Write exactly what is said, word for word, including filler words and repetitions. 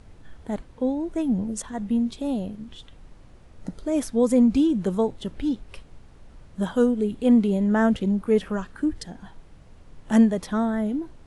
that all things had been changed. The place was indeed the Vulture Peak, the holy Indian mountain Gridhrakûta, and the time